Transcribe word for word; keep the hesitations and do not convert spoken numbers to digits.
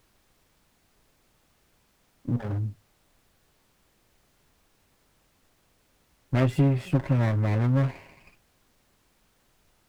نعم. ماشي، شكرا على المعلومة.